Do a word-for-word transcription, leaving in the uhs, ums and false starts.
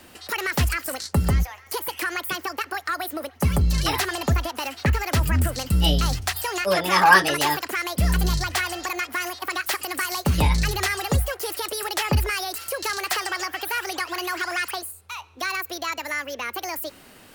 Part of my fight, I'm fluid. Can't sit calm like Seinfeld, that boy always moving. Every time I'm in the booth, I get better. I call it a roll for improvement. Hey. Ooh, let me have her on video. Yeah. I need a mom with at least two kids, can't be with a girl that is my age. Too dumb when I tell her I love her, cause I really don't want to know how a lot tastes. God, I'll speed down, devil on rebound. Take a little seat.